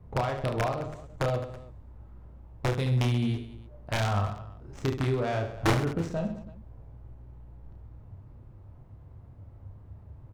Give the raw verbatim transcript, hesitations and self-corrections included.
quite a lot of stuff putting the uh, C P U at one hundred percent.